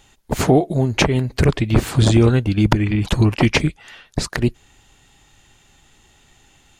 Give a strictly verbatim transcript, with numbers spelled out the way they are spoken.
Fu un centro di diffusione di libri liturgici scritti